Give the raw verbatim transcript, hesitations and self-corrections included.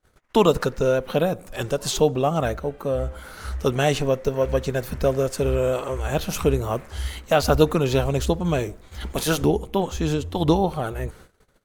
Totdat ik het uh, heb gered. En dat is zo belangrijk. Ook uh, dat meisje wat, wat, wat je net vertelde, dat ze uh, een hersenschudding had. Ja, ze had ook kunnen zeggen, van ik stop ermee. Maar ze is, door, toch, ze is toch doorgegaan. En